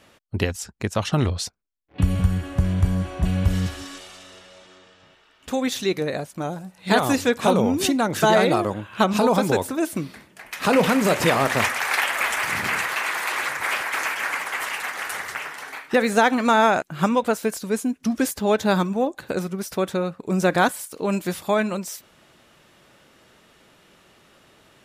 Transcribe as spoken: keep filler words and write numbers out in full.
Und jetzt geht's auch schon los. Tobi Schlegel erstmal. Herzlich ja, willkommen. Hallo, vielen Dank für die Einladung. Hamburg, hallo Hamburg. Was willst du wissen? Hallo Hansa-Theater. Ja, wir sagen immer, Hamburg, was willst du wissen? Du bist heute Hamburg, also du bist heute unser Gast und wir freuen uns